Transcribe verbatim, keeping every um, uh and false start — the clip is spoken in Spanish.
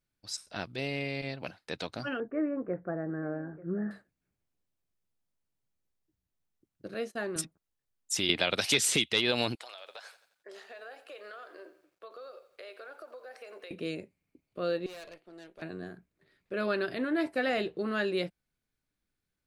Vamos a ver. Bueno, te toca. Bueno, qué bien que es para nada. Re sano. Sí, la verdad es que sí, te ayuda un montón, la verdad. La verdad es que no, poco, eh, conozco poca gente que podría responder para nada. Pero bueno, en una escala del uno al diez.